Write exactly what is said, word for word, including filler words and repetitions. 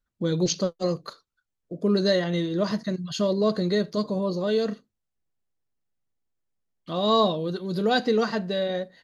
ومشترك، وكل ده يعني الواحد كان ما شاء الله كان جايب طاقة وهو صغير. اه ود- ودلوقتي الواحد آه،